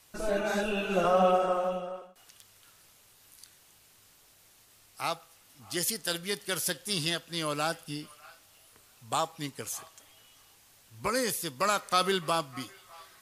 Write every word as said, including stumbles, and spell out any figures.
आप जैसी तरबियत कर सकती हैं अपनी औलाद की, बाप नहीं कर सकता। बड़े से बड़ा काबिल बाप भी